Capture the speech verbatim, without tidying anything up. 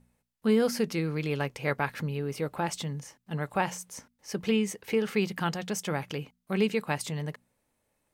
We also do really like to hear back from you with your questions and requests, so please feel free to contact us directly or leave your question in the